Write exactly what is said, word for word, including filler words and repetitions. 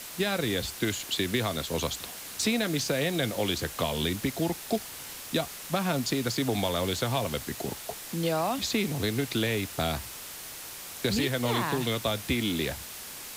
järjestys siinä vihannesosastolla. Siinä, missä ennen oli se kalliimpi kurkku ja vähän siitä sivummalle oli se halvempi kurkku. Joo. Siinä oli nyt leipää. Ja Mitä? Siihen oli tullut jotain dilliä.